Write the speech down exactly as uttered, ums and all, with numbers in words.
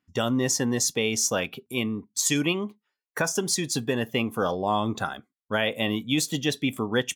done this in this space, like in suiting, custom suits have been a thing for a long time, right? And it used to just be for rich